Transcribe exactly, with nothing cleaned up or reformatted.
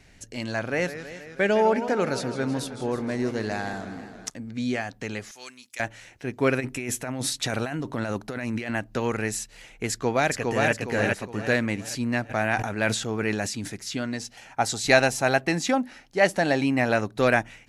en la red, pero ahorita lo resolvemos por medio de la vía telefónica. Recuerden que estamos charlando con la doctora Indiana Torres Escobar, catedrática de la Facultad de Medicina, para hablar sobre las infecciones asociadas a la atención. Ya está en la línea la doctora